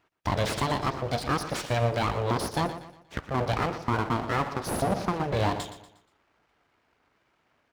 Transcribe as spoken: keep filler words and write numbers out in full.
Da die Stelle öffentlich ausgeschrieben werden musste, hat man die Anforderung einfach so formuliert.